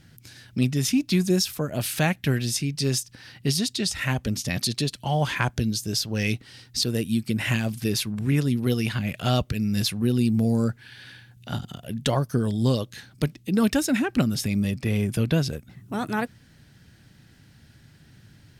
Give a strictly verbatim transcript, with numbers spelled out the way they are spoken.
I mean, does he do this for effect, or does he just, is this just happenstance? It just all happens this way so that you can have this really, really high up and this really more uh, darker look. But no, it doesn't happen on the same day, though, does it? Well, not